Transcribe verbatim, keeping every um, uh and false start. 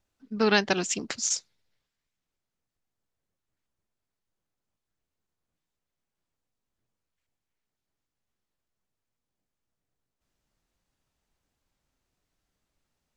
durante los tiempos.